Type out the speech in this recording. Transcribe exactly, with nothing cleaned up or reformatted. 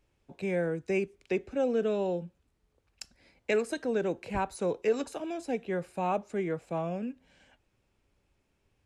Here, they, they put a little, it looks like a little capsule. It looks almost like your fob for your phone.